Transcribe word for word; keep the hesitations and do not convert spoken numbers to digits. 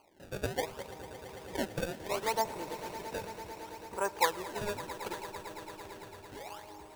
Broj negativi. Broj pozitivnih.